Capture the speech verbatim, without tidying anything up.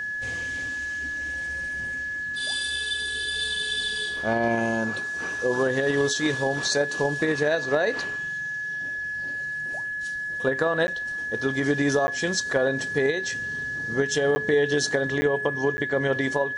And over here you will see home set homepage as, right? Click on it. It will give you these options. Current page. Whichever page is currently open would become your default